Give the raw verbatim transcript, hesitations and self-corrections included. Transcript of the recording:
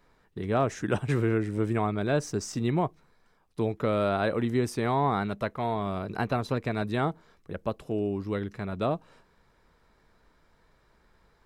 les gars, je suis là, je veux, je veux venir en M L S, signez-moi. Donc, euh, Olivier Océan, un attaquant euh, international canadien, il n'a pas trop joué avec le Canada.